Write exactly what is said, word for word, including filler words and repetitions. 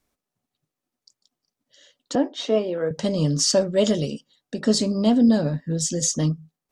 Don't share your opinions so readily because you never know who is listening.